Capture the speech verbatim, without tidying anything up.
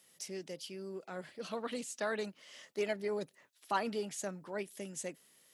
to that you are already starting the interview with finding some great things that